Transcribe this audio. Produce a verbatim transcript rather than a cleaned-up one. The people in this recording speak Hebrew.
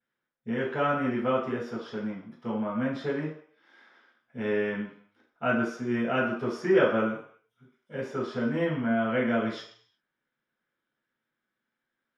יאיר קרני ליווה אותי עשר שנים בתור מאמן שלי, עד, עד אותו שיא, אבל עשר שנים מהרגע הראשון.